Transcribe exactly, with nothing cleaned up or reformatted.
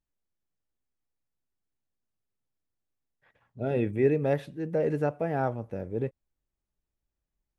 Aí, vira e mexe, eles apanhavam até. Vira